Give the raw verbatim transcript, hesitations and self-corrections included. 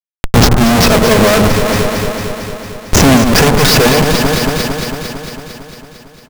Aprovado. Sim, cem por cento.